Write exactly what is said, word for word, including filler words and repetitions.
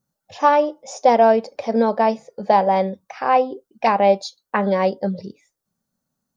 Rhai, steroid, cefnogaeth, felen, cau, garej, angau ymhlith.